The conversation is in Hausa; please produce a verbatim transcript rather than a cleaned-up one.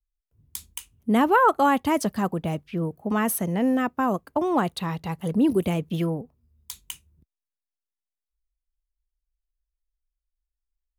Na ba wa ƙawata jaka guda biyu kuma sannan na ba wa ƙanwata takalmi guda biyu.